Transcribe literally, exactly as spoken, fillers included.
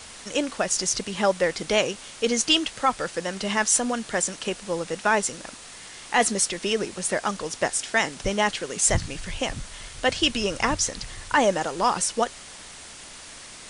An inquest is to be held there to-day, it is deemed proper for them to have some one present capable of advising them. As Mister Veeley was their uncle's best friend, they naturally sent me for him, but he being absent, I am at a loss what